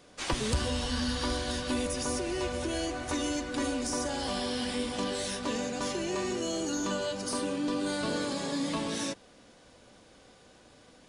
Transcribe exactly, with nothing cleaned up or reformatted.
It's a secret deep inside, and I feel love tonight.